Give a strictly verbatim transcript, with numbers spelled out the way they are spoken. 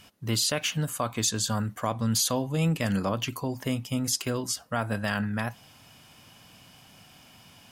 This section focuses on problem-solving and logical thinking skills rather than math.